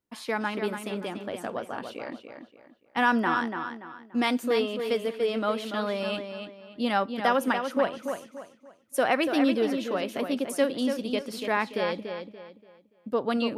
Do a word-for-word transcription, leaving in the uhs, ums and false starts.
last year I'm not going to be in the same damn place I was last year. And I'm not. Mentally, physically, emotionally, you know, but that was my choice. So everything you do is a choice. I think it's so easy to get distracted. But when you